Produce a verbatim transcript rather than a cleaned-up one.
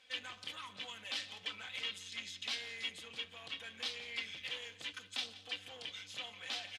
And I proud one it, but when I M C's came to live up the name, and to perform some had